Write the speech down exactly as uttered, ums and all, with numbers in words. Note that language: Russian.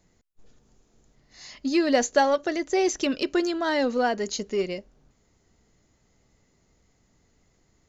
Юля стала полицейским и понимаю Влада четыре.